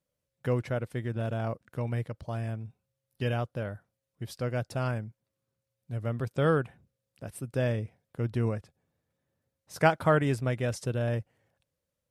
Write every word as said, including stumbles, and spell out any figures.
Go try to figure that out. Go make a plan. Get out there. We've still got time. November third. That's the day. Go do it. Scott Carty is my guest today.